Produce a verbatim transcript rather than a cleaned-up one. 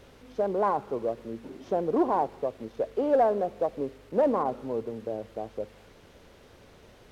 sem látogatni, sem ruhát kapni, se élelmet kapni, nem állt módon, beltársak.